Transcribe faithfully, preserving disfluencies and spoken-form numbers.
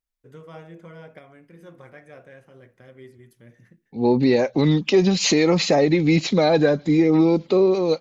तो बाजी थोड़ा कमेंट्री से भटक जाता है ऐसा लगता है बीच बीच में। वो भी है, उनके जो शेर व शायरी बीच में आ जाती है वो तो